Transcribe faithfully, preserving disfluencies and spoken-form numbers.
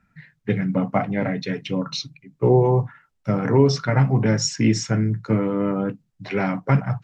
dengan bapaknya Raja George gitu. Terus sekarang udah season ke delapan atau